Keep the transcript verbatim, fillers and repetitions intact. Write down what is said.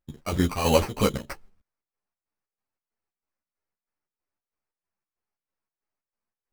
of your car wash equipment.